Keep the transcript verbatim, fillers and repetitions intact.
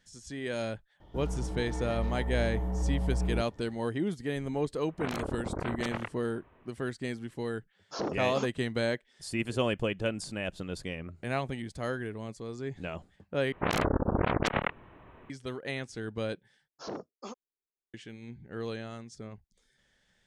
To see uh, what's his face, uh, my guy Cephas get out there more. He was getting the most open in the first two games before the first games before yeah, Holiday came back. Cephas only played ten snaps in this game, and I don't think he was targeted once, was he? No. Like he's the answer, but early on, so